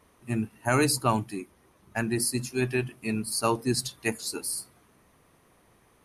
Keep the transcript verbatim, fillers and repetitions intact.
in Harris County and is situated in southeast Texas.